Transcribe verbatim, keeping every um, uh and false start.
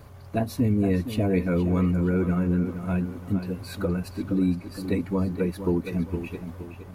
That same year, Chariho won the Rhode Island Interscholastic League statewide baseball championship.